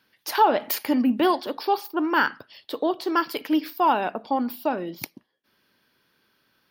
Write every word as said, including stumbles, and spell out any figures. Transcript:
Turrets can be built across the map to automatically fire upon foes.